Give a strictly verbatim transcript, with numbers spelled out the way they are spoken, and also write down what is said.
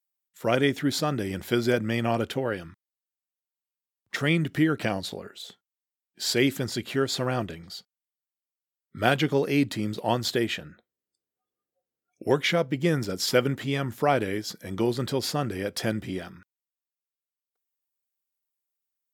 Friday through Sunday in Phys Ed Main Auditorium. Trained peer counselors. Safe and secure surroundings. Magical aid teams on station. Workshop begins at seven p m Fridays and goes until Sunday at ten p m